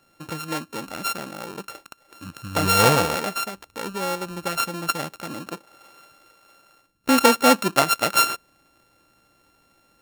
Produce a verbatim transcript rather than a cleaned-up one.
presidenttien kanssa on ollut. Tässä edessä, että ei ole ollut mitään semmoisia, että niinku pitäisi kaikki päästä